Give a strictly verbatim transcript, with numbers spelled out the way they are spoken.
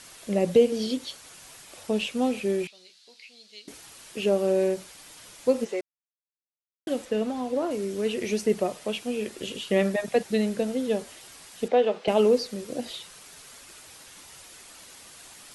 La Belgique, franchement, je j'en ai aucune idée. Genre, heu, ouais, vous savez genre c'est vraiment un roi et ouais, je je sais pas. Franchement, je je je sais même même pas te donner une connerie, genre, je sais pas, genre Carlos, mais voilà.